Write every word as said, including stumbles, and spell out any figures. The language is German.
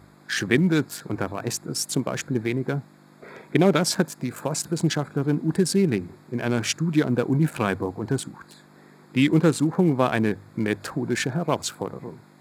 Schwindet und reißt es zum Beispiel weniger? Genau das hat die Forstwissenschaftlerin Ute Seeling in einer Studie an der Uni Freiburg untersucht. Die Untersuchung war eine methodische Herausforderung.